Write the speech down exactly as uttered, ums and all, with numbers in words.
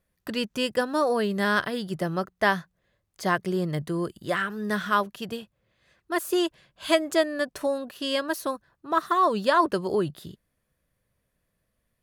Critic ꯑꯃ ꯑꯣꯏꯅ ꯑꯩꯒꯤꯗꯃꯛꯇ ꯆꯥꯛꯂꯦꯟ ꯑꯗꯨ ꯌꯥꯝꯅ ꯍꯥꯎꯈꯤꯗꯦ꯫ ꯃꯁꯤ ꯍꯦꯟꯖꯟꯅ ꯊꯣꯡꯈꯤ ꯑꯃꯁꯨꯡ ꯃꯍꯥꯎ ꯌꯥꯎꯗꯕ ꯑꯣꯏꯈꯤ꯫